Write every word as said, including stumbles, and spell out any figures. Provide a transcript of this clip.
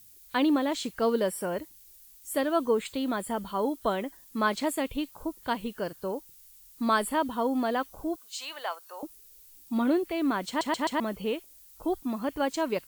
आणि मला शिकवलं सर, सर्व गोष्टी माझा भाऊ पण माझ्यासाठी खूप काही करतो, माझा भाऊ मला खूप जीव लावतो, म्हणून ते माझ्यामध्ये खूप महत्त्वाच्या व्यक्ती